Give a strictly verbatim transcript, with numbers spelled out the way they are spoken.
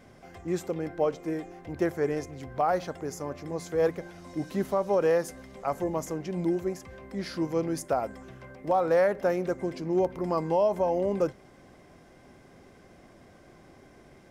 Isso também pode ter interferência de baixa pressão atmosférica, o que favorece a formação de nuvens e chuva no estado. O alerta ainda continua para uma nova onda